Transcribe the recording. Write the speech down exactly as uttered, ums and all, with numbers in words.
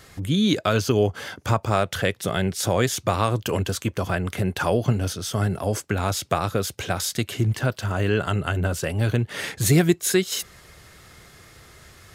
Also Papa trägt so einen Zeus-Bart und es gibt auch einen Kentauren, das ist so ein aufblasbares Plastik-Hinterteil an einer Sängerin. Sehr witzig.